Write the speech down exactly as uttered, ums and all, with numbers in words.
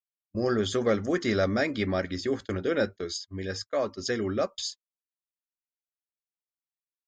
Mullu suvel Woodile Mängimargis juhtunud õnnetus, milles kaotas elu laps?